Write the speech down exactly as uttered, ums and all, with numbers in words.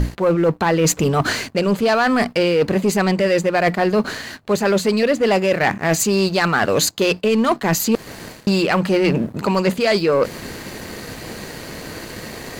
pueblo palestino. Denunciaban eh, precisamente desde Baracaldo pues a los señores de la guerra, así llamados, que en ocasión, y aunque, como decía yo,